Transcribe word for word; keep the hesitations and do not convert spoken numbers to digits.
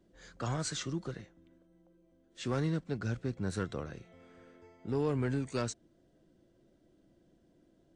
कहां से शुरू करें? शिवानी ने अपने घर पे एक नजर दौड़ाई। Lower middle class